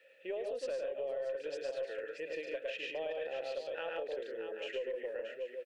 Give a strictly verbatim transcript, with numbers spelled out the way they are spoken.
He also sent Omar to his sister, hinting that she might have some apple tumors ready for him.